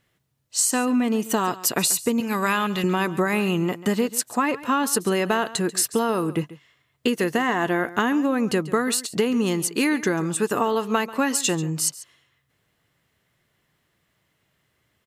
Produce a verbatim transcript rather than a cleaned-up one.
So many thoughts are spinning around in my brain that it's quite possibly about to explode. Either that, or I'm going to burst Damien's eardrums with all of my questions.